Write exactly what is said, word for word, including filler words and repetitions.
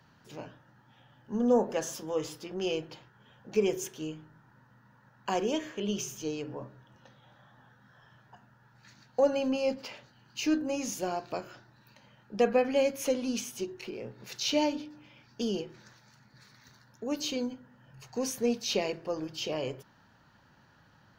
Много свойств имеет грецкий орех, листья его. Он имеет чудный запах. Добавляется листик в чай, и очень вкусный чай получается.